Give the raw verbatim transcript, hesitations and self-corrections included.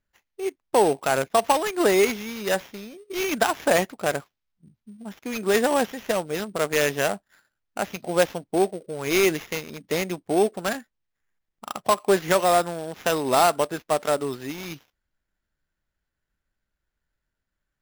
E, pô, cara, só fala inglês e assim, e dá certo, cara. Acho que o inglês é o essencial mesmo para viajar. Assim, conversa um pouco com eles, entende um pouco, né? Qualquer coisa joga lá no celular, bota eles para traduzir.